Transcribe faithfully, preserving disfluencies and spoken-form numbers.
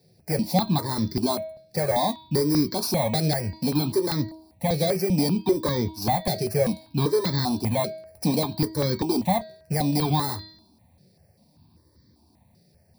kiểm soát mặt hàng thịt lợn. Theo đó, đề nghị các sở ban ngành, lực lượng chức năng theo dõi diễn biến cung cầu, giá cả thị trường đối với mặt hàng thịt lợn, chủ động kịp thời có biện pháp nhằm điều hòa